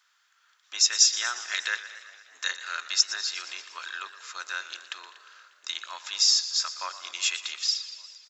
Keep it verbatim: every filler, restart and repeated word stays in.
Missus Yang added that her business unit will look further into the office support initiatives.